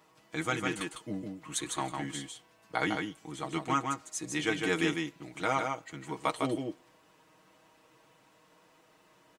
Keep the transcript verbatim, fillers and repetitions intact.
Elle va les mettre où, tous ces trains en plus? Bah oui, aux heures de pointe, c'est déjà gavé. Donc là, je ne vois pas trop.